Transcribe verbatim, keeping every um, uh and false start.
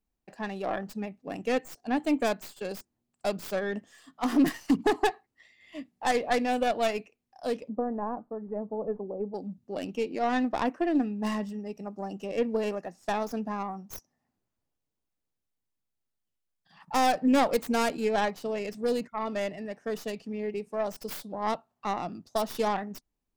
that kind of yarn to make blankets, and I think that's just absurd. Um, I I know that like like Bernat, for example, is labeled blanket yarn, but I couldn't imagine making a blanket. It'd weigh like a thousand pounds. Uh, no, it's not you actually. It's really common in the crochet community for us to swap um plush yarns.